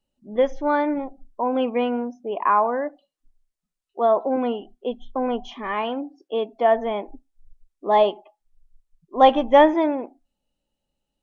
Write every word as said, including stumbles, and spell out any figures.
This one only rings the hour. Well, only it only chimes. It doesn't like like it doesn't